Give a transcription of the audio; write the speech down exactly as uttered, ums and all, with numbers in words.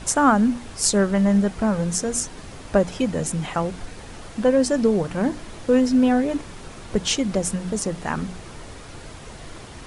son serving in the provinces, but he doesn't help. There is a daughter who is married, but she doesn't visit them.